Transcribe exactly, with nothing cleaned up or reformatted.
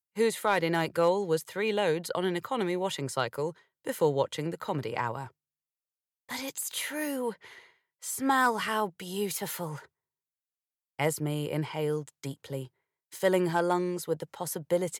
whose Friday night goal was three loads on an economy washing cycle before watching the Comedy Hour. "But it's true. Smell how beautiful." Esme inhaled deeply, filling her lungs with the possibility